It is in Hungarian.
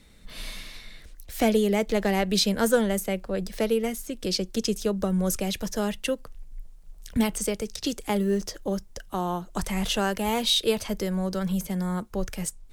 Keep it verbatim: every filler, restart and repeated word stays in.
felélet, legalábbis én azon leszek, hogy felélesszük, és egy kicsit jobban mozgásba tartsuk, mert azért egy kicsit elült ott a, a társalgás, érthető módon, hiszen a podcast